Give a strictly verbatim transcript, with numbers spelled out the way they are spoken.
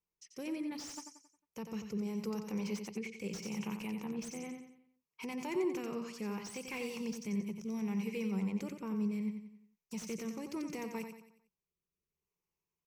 toiminnassa, tapahtumien tuottamisesta yhteisöjen rakentamiseen. Hänen toimintaa ohjaa sekä ihmisten että luonnon hyvinvoinnin turvaaminen, ja sitä voi tuntea vaikka